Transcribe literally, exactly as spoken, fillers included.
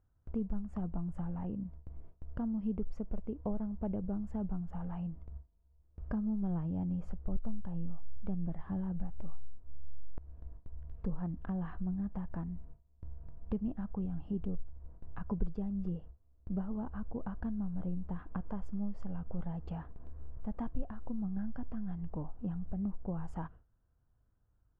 seperti bangsa-bangsa lain. Kamu hidup seperti orang pada bangsa-bangsa lain. Kamu melayani sepotong kayu dan berhala batu. Tuhan Allah mengatakan, demi Aku yang hidup, Aku berjanji bahwa Aku akan memerintah atasmu selaku raja, tetapi Aku mengangkat tanganku yang penuh kuasa